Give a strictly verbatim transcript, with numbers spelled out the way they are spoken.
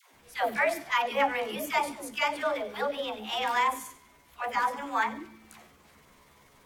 So first, I do have a review session scheduled. It will be in A L S four thousand one.